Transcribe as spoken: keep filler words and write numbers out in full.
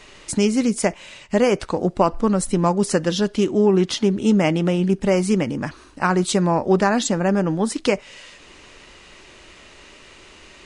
Snizilice retko u potpunosti mogu sadržati u ličnim imenima ili prezimenima, ali ćemo u današnjem vremenu muzike